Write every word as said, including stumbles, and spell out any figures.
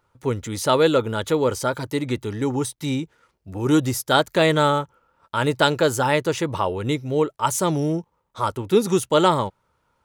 पंचविसाव्या लग्नाच्या वर्साखातीर घेतिल्ल्यो वस्ती बऱ्यो दिसतात काय ना आनी तांकां जाय तशें भावनीक मोल आसा मूं हातूंतच घुस्पलां हांव.